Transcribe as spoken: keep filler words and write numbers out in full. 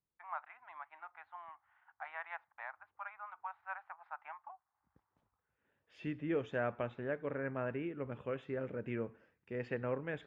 En Madrid, me imagino que es un... ¿Hay áreas verdes por ahí donde puedes hacer este pasatiempo? Sí, tío, o sea, para salir a correr en Madrid, lo mejor es ir al Retiro, que es enorme, es